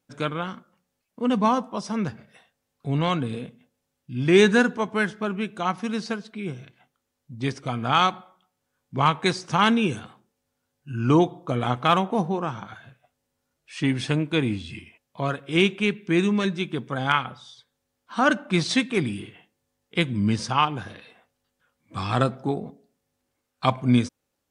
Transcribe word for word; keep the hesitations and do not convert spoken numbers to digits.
करना उन्हें बहुत पसंद है। उन्होंने लेदर पपेट्स पर भी काफी रिसर्च की है, जिसका लाभ वहां के स्थानीय लोक कलाकारों को हो रहा है। शिवशंकरी जी और ए के पेरुमल जी के प्रयास हर किसी के लिए एक मिसाल है। भारत को अपनी